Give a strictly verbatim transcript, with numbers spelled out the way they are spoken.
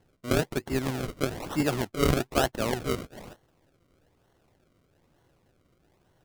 no requiere un sigas lo puedo práctica